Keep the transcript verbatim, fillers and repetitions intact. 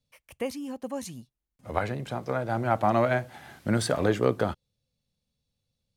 kteří ho tvoří. Vážení přátelé, dámy a pánové, jmenuji se Aleš Velka.